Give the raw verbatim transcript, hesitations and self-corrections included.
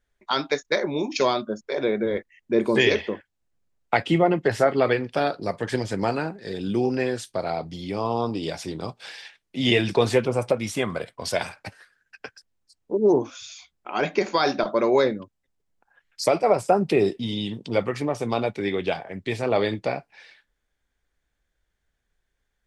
antes de, mucho antes de, de- de- del Sí. concierto. Aquí van a empezar la venta la próxima semana, el lunes para Beyond y así, ¿no? Y el concierto es hasta diciembre, o sea, Uf, ahora es que falta, pero bueno. falta bastante. Y la próxima semana te digo ya, empieza la venta.